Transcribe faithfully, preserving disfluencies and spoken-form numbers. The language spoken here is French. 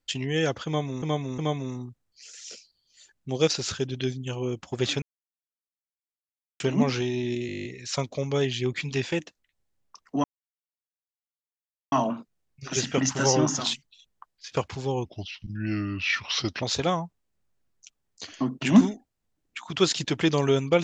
continuer. Après, moi, mon, moi, mon, moi, mon, mon rêve, ce serait de devenir euh, professionnel. Actuellement, Mhm. j'ai cinq combats et j'ai aucune défaite. Waouh. Ça, c'est J'espère pouvoir, félicitations, euh, ça. conti- j'espère pouvoir euh, continuer euh, sur cette lancée-là, hein. Ok. Du coup, du coup, toi, ce qui te plaît dans le handball,